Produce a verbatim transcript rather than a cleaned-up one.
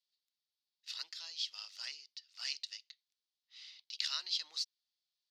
Frankreich war weit, weit weg. Die Kraniche mussten